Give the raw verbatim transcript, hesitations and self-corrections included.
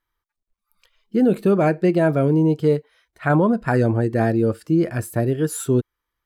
یه نکته رو باید بگم و اون اینه که تمام پیام‌های دریافتی از طریق صوت